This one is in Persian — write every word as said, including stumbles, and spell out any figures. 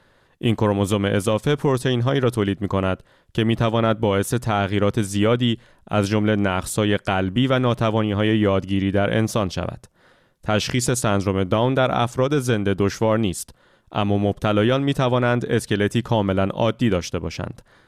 این کروموزوم اضافه پروتئین‌هایی را تولید می‌کند که می‌تواند باعث تغییرات زیادی از جمله نقص‌های قلبی و ناتوانی‌های یادگیری در انسان شود. تشخیص سندرم داون در افراد زنده دشوار نیست، اما مبتلایان می‌توانند اسکلتی کاملاً عادی داشته باشند.